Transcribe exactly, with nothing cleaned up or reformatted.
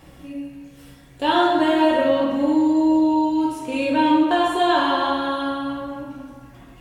Tam